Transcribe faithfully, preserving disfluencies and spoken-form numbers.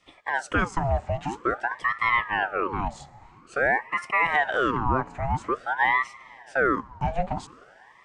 Esqueça o vídeo importante anos. So let's go ahead and work through this with the next. So, as you can see,